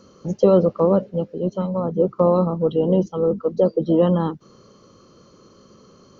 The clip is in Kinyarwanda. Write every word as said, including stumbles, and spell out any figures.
n'ikibazo ukaba watinya kujyayo cyangwa wajyayo ukaba wahahurira n'ibisambo bikaba byakugirira nabi